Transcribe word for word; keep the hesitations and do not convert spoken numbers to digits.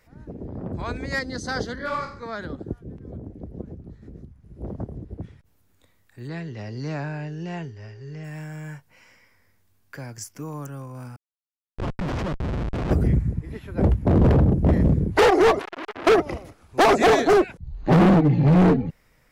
Он меня не сожрет, говорю. Ля-ля-ля, ля-ля-ля. Как здорово. Иди сюда.